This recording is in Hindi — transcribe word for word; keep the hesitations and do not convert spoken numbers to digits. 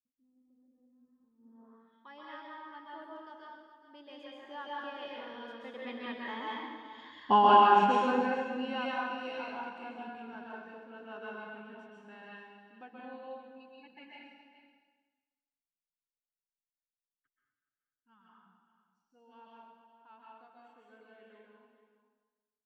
ऑयल आप वन फोर्थ कप भी ले सकते हो, आपके उस पर डिपेंड करता है। और शुगर भी आपके आप कितना मीठा खाते हो, थोड़ा ज़्यादा मीठा पसंद है, बट वो मीठा टेक्स हाँ, तो आप हाफ कप शुगर ले लो।